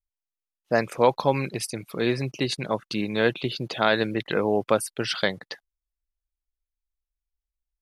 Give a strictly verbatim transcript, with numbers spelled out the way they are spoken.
Sein Vorkommen ist im Wesentlichen auf die nördlichen Teile Mitteleuropas beschränkt.